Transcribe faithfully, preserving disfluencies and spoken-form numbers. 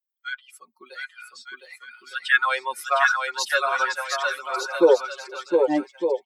buddy van collega's, van collega's. Dat jij nou eenmaal vraagt, nou eenmaal stellen, stellen, stellen, stellen, stellen, stellen, stellen, stellen, stellen,